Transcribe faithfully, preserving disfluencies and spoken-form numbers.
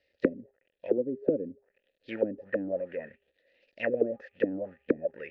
Then, all of a sudden, he went down again, and went down badly.